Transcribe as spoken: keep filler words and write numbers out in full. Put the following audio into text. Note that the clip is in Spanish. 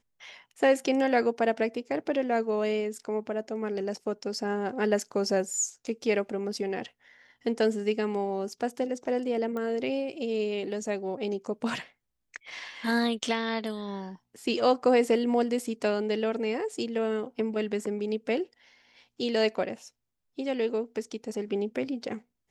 Sabes que no lo hago para practicar, pero lo hago es como para tomarle las fotos a, a las cosas que quiero promocionar. Entonces, digamos, pasteles para el Día de la Madre, eh, los hago en icopor. Ay, claro. Sí, o coges el moldecito donde lo horneas y lo envuelves en vinipel y lo decoras. Y ya luego pues quitas el vinipel y ya.